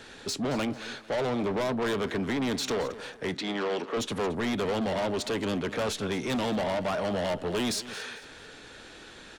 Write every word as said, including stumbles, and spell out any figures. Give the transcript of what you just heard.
This morning, following the robbery of a convenience store, eighteen-year-old Christopher Reed of Omaha was taken into custody in Omaha by Omaha police.